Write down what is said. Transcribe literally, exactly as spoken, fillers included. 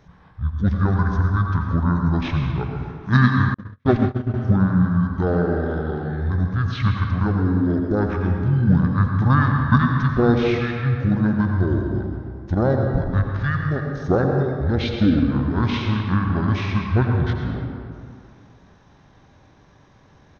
in cui diamo riferimento al Corriere della Sera, e diciamo dunque dalle notizie che troviamo a pagina due e tre, venti passi in Corea del Nord. Trump e Kim fanno la storia, la S e la S maiuscola.